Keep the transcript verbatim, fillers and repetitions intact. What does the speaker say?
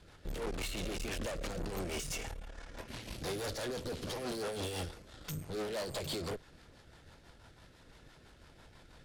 долго сидеть и ждать на одном месте. Да и вертолетное патрулирование выявляло такие группы.